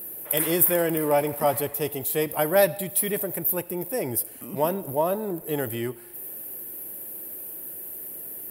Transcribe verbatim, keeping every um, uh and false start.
And is there a new writing project taking shape? I read two, two different conflicting things. One, one interview